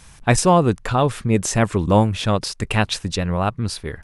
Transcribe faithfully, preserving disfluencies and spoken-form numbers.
I saw that Kauf made several long shots to catch the general atmosphere.